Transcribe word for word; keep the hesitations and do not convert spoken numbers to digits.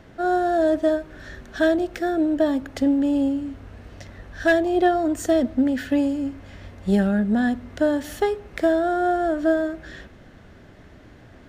Mother, honey, come back to me. Honey, don't set me free. You're my perfect cover.